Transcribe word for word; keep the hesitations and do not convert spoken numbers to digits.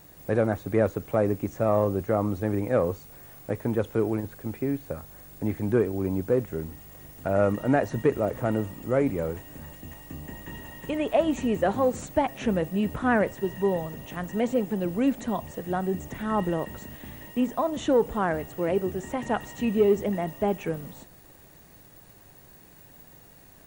They don't have to be able to play the guitar, the drums and everything else. They can just put it all into the computer, and you can do it all in your bedroom. Um, and that's a bit like kind of radio. In the eighties, a whole spectrum of new pirates was born, transmitting from the rooftops of London's tower blocks. These onshore pirates were able to set up studios in their bedrooms.